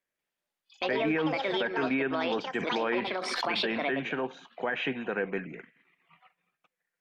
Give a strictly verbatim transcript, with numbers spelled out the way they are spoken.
Peggiel's battalion was deployed with the intention of squashing the rebellion.